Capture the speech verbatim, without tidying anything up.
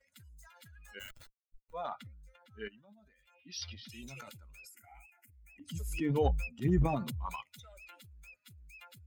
えー、は、えー、今まで意識していなかったのですが、行きつけのゲイバーのママ、